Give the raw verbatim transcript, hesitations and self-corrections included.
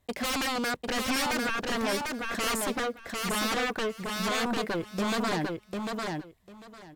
പ്രധാന പാത്രങ്ങൾ ഖാസികൾ, ബാറുകൾ, ഗാംബികൾ എന്നിവയാണ് എന്നിവയാണ് എന്നിവയാണ്